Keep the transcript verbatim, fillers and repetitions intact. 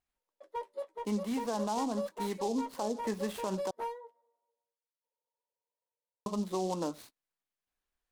In dieser Namensgebung zeigte sich schon das Sohnes.